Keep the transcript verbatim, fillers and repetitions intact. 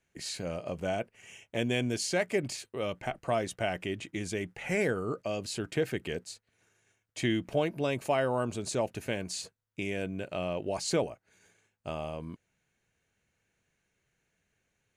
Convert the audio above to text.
uh, of that. And then the second uh, pa- prize package is a pair of certificates to Point Blank Firearms and Self-Defense in uh, Wasilla. Um,